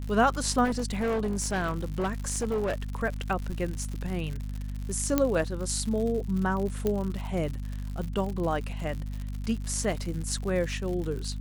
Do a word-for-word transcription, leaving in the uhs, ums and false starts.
Without the slightest heralding sound, a black silhouette crept up against the pane. The silhouette of a small, malformed head, a dog-like head, deep set in square shoulders.